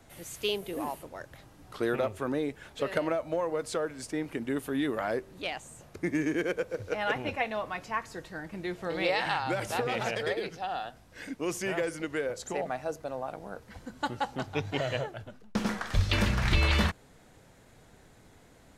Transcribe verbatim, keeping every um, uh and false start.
The steam do all the work. Cleared mm. up for me. So Good. coming up more, what Sergeant Steam can do for you, right? Yes. And I think I know what my tax return can do for me. Yeah, that's that right. Is great, huh? We'll see yeah. you guys in a bit. That's cool. Save my husband a lot of work.